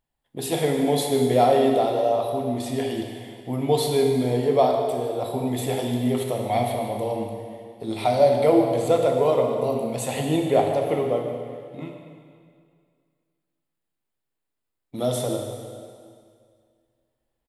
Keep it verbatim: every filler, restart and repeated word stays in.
مسيحي والمسلم بيعيد على اخوه المسيحي، والمسلم يبعت لاخوه المسيحي يجي يفطر معاه في رمضان. الحياة الجو بالذات اجواء رمضان المسيحيين بيحتفلوا بقى. مثلا.